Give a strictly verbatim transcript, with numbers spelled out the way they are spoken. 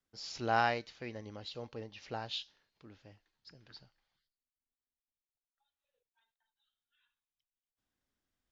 slide, faire une animation, prenez du flash pour le faire. C'est un peu ça.